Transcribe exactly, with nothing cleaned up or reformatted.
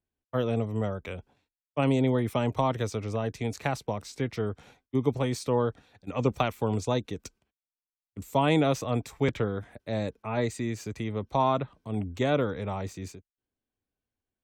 heartland of America. Find me anywhere you find podcasts such as iTunes, CastBox, Stitcher, Google Play Store, and other platforms like it. You can find us on Twitter at I C Sativa Pod, on Getter at I C Sativa.